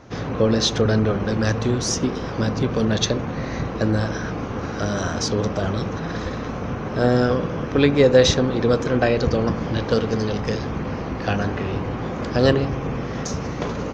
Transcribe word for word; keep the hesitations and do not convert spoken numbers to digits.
College student ഉണ്ട്. Mathew C Mathew Ponnachan എന്ന സുഹൃത്താണ്. പുള്ളിക്ക് ഏകദേശം ഇരുപത്തിരണ്ടായിരത്തോളം നെറ്റ്വർക്ക് നിങ്ങൾക്ക് കാണാൻ കഴിയും. അങ്ങനെ